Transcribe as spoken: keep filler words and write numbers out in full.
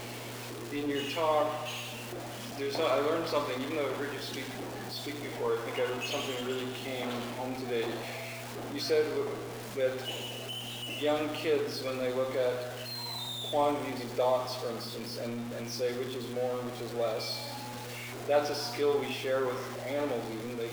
in your talk, there's a, I learned something, even though I heard you speak, speak before, I think I heard something really came home today. You said that young kids, when they look at quantities of dots, for instance, and, and say which is more and which is less, that's a skill we share with animals even. They